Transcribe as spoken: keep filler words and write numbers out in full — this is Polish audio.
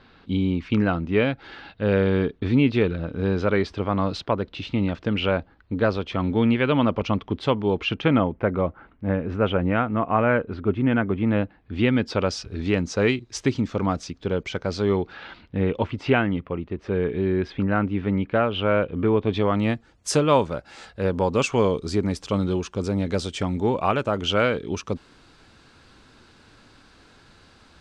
i Finlandię. W niedzielę zarejestrowano spadek ciśnienia w tymże gazociągu. Nie wiadomo na początku, co było przyczyną tego zdarzenia, no ale z godziny na godzinę wiemy coraz więcej. Z tych informacji, które przekazują oficjalnie politycy z Finlandii, wynika, że było to działanie celowe, bo doszło z jednej strony do uszkodzenia gazociągu, ale także uszkodzenia